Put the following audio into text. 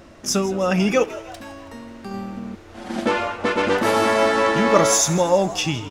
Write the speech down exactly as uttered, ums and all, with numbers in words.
So, uh, here you go. You got a small key.